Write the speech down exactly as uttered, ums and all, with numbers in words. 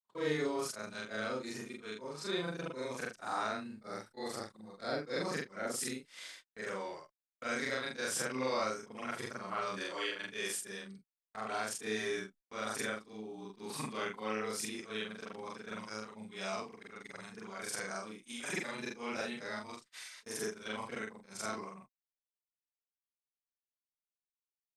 juegos, cantar karaoke, ese tipo de cosas. Obviamente no podemos hacer tantas cosas como tal, podemos decorar sí, pero prácticamente hacerlo a- como una fiesta normal donde obviamente este, hablaste, puedas tirar tu, tu, tu alcohol o algo así, obviamente tampoco te tenemos que hacerlo con cuidado porque prácticamente el lugar es sagrado y, y prácticamente todo el daño que hagamos este, tendremos que recompensarlo, ¿no?